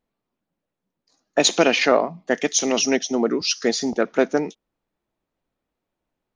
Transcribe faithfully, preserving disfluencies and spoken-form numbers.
És per això que aquests són els únics números que s'interpreten